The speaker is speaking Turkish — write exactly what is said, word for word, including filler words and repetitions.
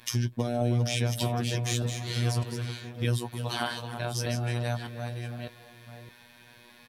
Çocuk bayağı iyiymiş ya falan demişler. Yaz okulu, yaz okulu, ha, yaz Emre'yle yapmayı.